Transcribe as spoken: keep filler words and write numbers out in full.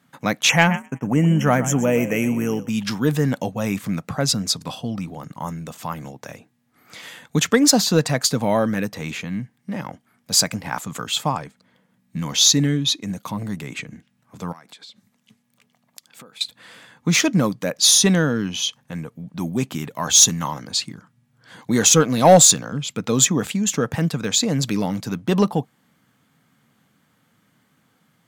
Like chaff that the wind drives away, they will be driven away from the presence of the Holy One on the final day. Which brings us to the text of our meditation now, the second half of verse five. Nor sinners in the congregation of the righteous. First, we should note that sinners and the wicked are synonymous here. We are certainly all sinners, but those who refuse to repent of their sins belong to the biblical